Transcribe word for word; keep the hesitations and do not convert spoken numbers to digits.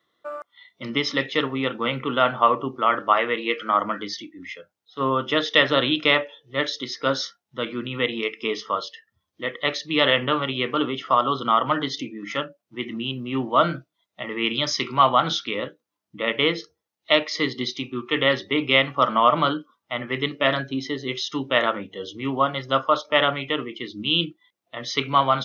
In this lecture, we are going to learn how to plot bivariate normal distribution. So just as a recap, let's discuss the univariate case first. Let x be a random variable which follows normal distribution with mean mu one and variance sigma one square. That is, x is distributed as big N for normal, and within parentheses its two parameters. mu one is the first parameter, which is mean, and sigma one